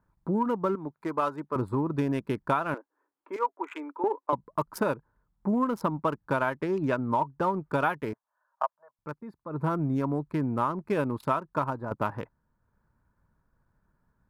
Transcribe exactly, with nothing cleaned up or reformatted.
पूर्ण बल मुक्केबाजी पर जोर देने के कारण कीयोकुशिन को अब अक्सर पूर्ण संपर्क कराटे या नॉकडाउन कराटे अपने प्रतिस्पर्धा नियमों के नाम के अनुसार कहा जाता है।